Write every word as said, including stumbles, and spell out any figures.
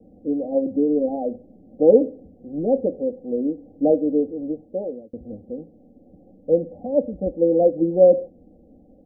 in our daily lives, both negatively, like it is in this story I just mentioned, and positively, like we read